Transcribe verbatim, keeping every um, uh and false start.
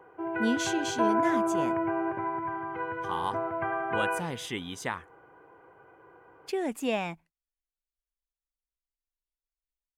您试试那件。好，我再试一下。这件。